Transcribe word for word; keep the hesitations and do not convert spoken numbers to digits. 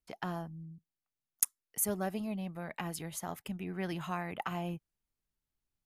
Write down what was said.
um, so loving your neighbor as yourself can be really hard. I